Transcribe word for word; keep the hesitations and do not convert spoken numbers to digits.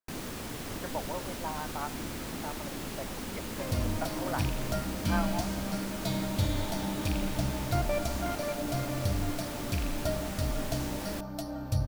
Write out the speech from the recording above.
จะบอกว่าเวลาตามตามอะไรแต่เก็บเป็นตั้งเท่าไหร่ห้าห้อง